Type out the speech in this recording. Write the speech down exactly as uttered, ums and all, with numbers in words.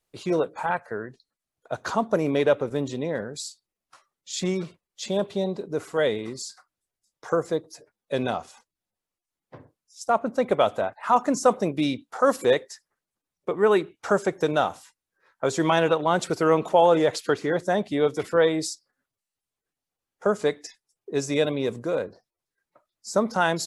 Hewlett-Packard, a company made up of engineers, she championed the phrase, perfect enough. Stop and think about that. How can something be perfect, but really perfect enough? I was reminded at lunch with our own quality expert here, thank you, of the phrase, perfect is the enemy of good. Sometimes